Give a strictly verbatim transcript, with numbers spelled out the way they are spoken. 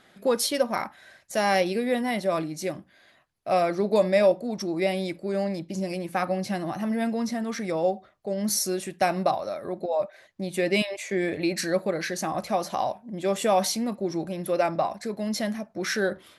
过期的话，在一个月内就要离境。呃，如果没有雇主愿意雇佣你，并且给你发工签的话，他们这边工签都是由公司去担保的。如果你决定去离职，或者是想要跳槽，你就需要新的雇主给你做担保。这个工签它不是